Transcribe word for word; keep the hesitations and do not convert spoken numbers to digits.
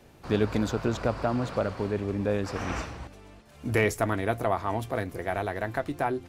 de lo que nosotros captamos para poder brindar el servicio. De esta manera trabajamos para entregar a la gran capital